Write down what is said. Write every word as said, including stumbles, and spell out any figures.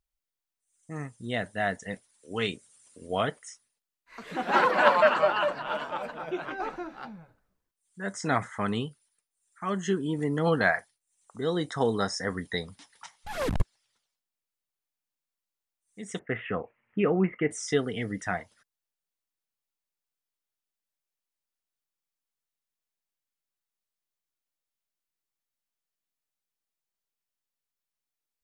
Hmm, yeah, that's it. Wait, what? That's not funny. How'd you even know that? Billy told us everything. It's official. He always gets silly every time.